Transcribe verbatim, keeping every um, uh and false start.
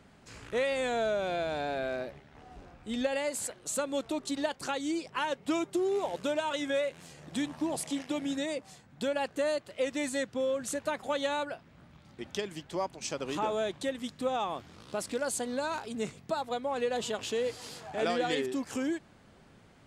Et euh, il la laisse, sa moto qui l'a trahi à deux tours de l'arrivée d'une course qu'il dominait de la tête et des épaules. C'est incroyable. Et quelle victoire pour Chadrid. Ah ouais, quelle victoire. Parce que là, celle-là, il n'est pas vraiment allé la chercher. Elle Alors, lui arrive est... tout cru.